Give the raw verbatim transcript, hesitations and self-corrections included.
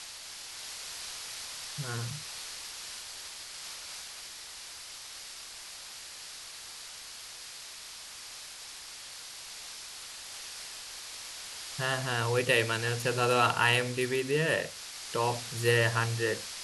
হুম। হ্যাঁ হ্যাঁ, ওইটাই মানে হচ্ছে ধরো আইএমডিবি দিয়ে টপ যে হান্ড্রেড